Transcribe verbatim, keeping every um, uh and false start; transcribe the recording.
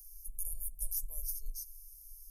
Granit dels Vosges.